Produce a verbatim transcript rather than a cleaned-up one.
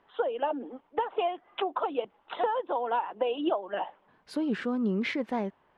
水了，那些租客也撤走了，没有了。所以说您是在